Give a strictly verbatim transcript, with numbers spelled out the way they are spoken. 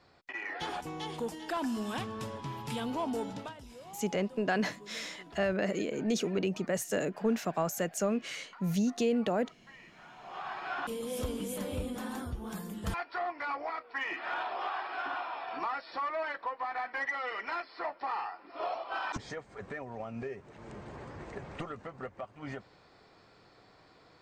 Präsidenten dann äh, nicht unbedingt die beste Grundvoraussetzung. Wie gehen Deutsche? Chef était rwandais. Tout le peuple partout.